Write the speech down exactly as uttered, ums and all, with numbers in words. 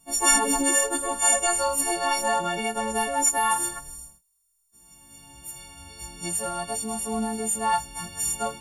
実は私もそうなんですが